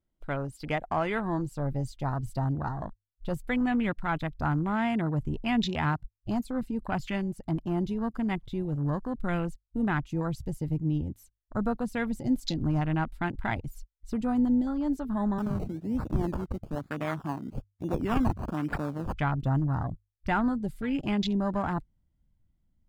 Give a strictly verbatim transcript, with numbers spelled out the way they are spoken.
pros to get all your home service jobs done well. Just bring them your project online or with the Angie app, answer a few questions, and Angie will connect you with local pros who match your specific needs. Or book a service instantly at an upfront price. So join the millions of homeowners who use Angie to care for their homes and get your next home service job done well. Download the free Angie mobile app